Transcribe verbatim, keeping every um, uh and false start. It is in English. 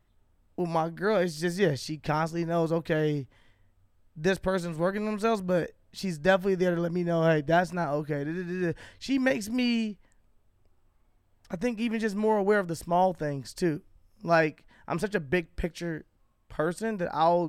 with my girl, it's just, yeah, she constantly knows, okay, this person's working themselves, but she's definitely there to let me know, hey, that's not okay. She makes me, I think, even just more aware of the small things, too. Like, I'm such a big picture person that I'll